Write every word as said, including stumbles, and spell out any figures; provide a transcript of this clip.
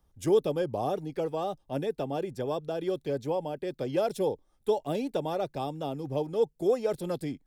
જો તમે બહાર નીકળવા અને તમારી જવાબદારીઓ ત્યજવા માટે તૈયાર છો, તો અહીં તમારા કામના અનુભવનો કોઈ અર્થ નથી.